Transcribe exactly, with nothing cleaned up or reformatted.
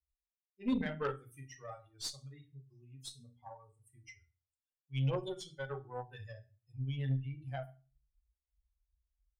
Any member of the Futurati is somebody who believes in the power of the future. We know there's a better world ahead, and we indeed have